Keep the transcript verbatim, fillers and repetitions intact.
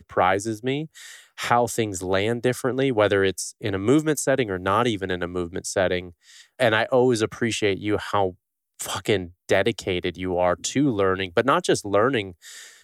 surprises me how things land differently, whether it's in a movement setting or not even in a movement setting. And I always appreciate you how fucking dedicated you are to learning, but not just learning